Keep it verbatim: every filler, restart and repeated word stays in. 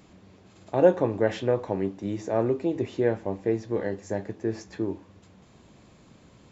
Other congressional committees are looking to hear from Facebook executives too.